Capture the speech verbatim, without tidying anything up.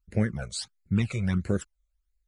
appointments, making them perfect.